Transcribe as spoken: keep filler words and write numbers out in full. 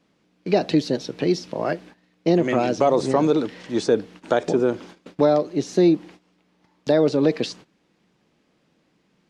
You got two cents apiece for it. Enterprise. I mean, bottles from know. the, you said back well, to the... Well, you see, there was a liquor